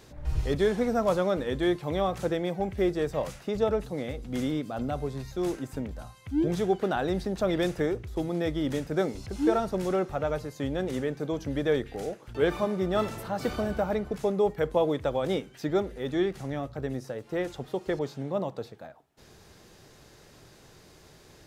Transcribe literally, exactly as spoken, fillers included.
에듀윌 회계사 과정은 에듀윌 경영아카데미 홈페이지에서 티저를 통해 미리 만나보실 수 있습니다. 공식 오픈 알림 신청 이벤트, 소문내기 이벤트 등 특별한 선물을 받아가실 수 있는 이벤트도 준비되어 있고 웰컴 기념 사십 퍼센트 할인 쿠폰도 배포하고 있다고 하니 지금 에듀윌 경영아카데미 사이트에 접속해 보시는 건 어떠실까요?